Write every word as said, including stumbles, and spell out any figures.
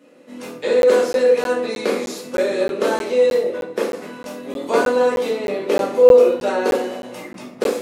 Ένας εργάτης πέρναγε, μου βάλαγε μια πόρτα